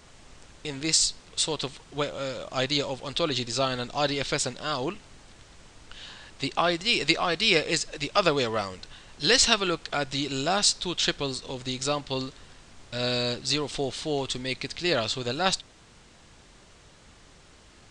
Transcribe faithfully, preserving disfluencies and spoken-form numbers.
in this sort of uh, idea of ontology design and I D F S and OWL, the idea the idea is the other way around. Let's have a look at the last two triples of the example uh, zero four four to make it clearer. So the last